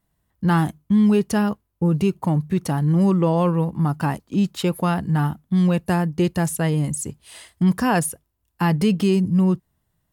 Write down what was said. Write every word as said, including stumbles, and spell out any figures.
na nnweta ụdị kọmputa n'ụlọ ọrụ maka ichekwa na nnweta data sayensị. Nke a adịghị n'otu